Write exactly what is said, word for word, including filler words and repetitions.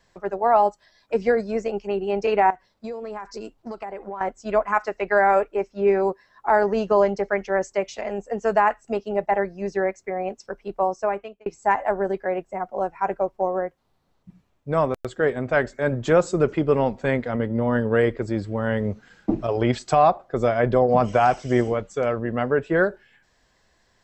over the world. If you're using Canadian data, you only have to look at it once. You don't have to figure out if you are legal in different jurisdictions. And so that's making a better user experience for people. So I think they've set a really great example of how to go forward. No, that's great, and thanks. And just so that people don't think I'm ignoring Ray because he's wearing a Leafs top, because I don't want that to be what's uh, remembered here.